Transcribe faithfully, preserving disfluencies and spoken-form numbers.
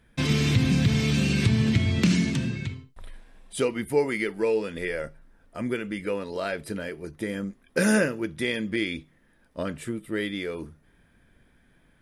So before we get rolling here, I'm going to be going live tonight with Dan with Dan B on Truth Radio